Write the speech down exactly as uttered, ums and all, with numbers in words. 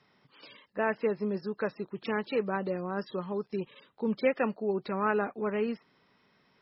Ghasia zimezuka siku chache baada ya waasi wa Houthi kumteka mkuu wa utawala wa rais